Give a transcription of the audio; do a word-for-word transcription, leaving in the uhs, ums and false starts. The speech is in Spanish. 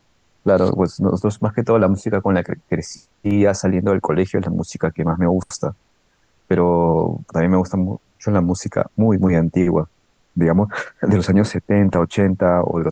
Claro, pues nosotros más que todo la música con la que crecía saliendo del colegio es la música que más me gusta, pero también me gusta mucho la música muy, muy antigua, digamos, de los años setenta, ochenta o de